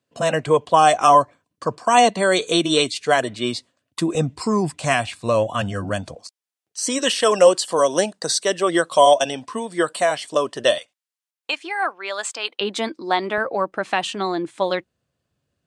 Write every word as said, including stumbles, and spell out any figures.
Planner to apply our proprietary eighty-eight strategies to improve cash flow on your rentals. See the show notes for a link to schedule your call and improve your cash flow today. If you're a real estate agent, lender, or professional in Fuller